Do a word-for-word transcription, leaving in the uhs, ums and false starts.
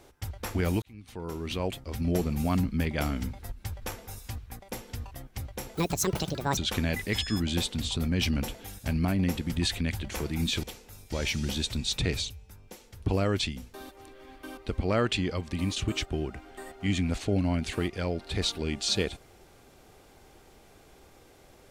We are looking for a result of more than one megohm. Note that some protective devices can add extra resistance to the measurement and may need to be disconnected for the insulation resistance test. Polarity. The polarity of the in switchboard using the four ninety-three L test lead set